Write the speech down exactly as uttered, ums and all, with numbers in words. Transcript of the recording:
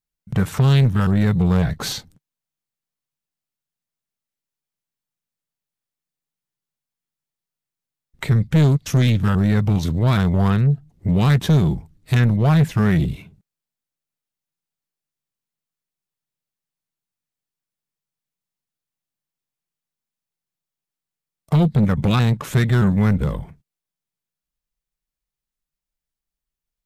Define variable x. Compute three variables y one, y two, and y three. Open a blank figure window.